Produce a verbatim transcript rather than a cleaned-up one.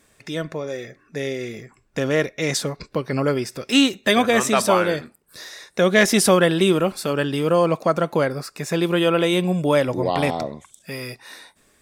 tiempo de, de, de ver eso porque no lo he visto. Y tengo que decir sobre tengo que decir sobre el libro, sobre el libro Los Cuatro Acuerdos, que ese libro yo lo leí en un vuelo completo. Wow. Eh,